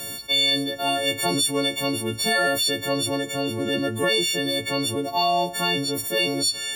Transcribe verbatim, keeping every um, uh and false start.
And uh, it comes when it comes with tariffs, it comes when it comes with immigration, it comes with all kinds of things.